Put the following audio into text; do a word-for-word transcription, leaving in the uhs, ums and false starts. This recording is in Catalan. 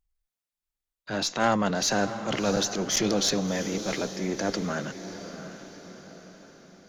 Està amenaçat per la destrucció del seu medi per l'activitat humana.